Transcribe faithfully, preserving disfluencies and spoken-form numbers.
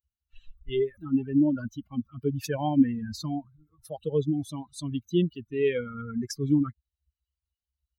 et un événement d'un type un, un peu différent, mais sans, fort heureusement sans, sans victimes, qui était euh, l'explosion d'un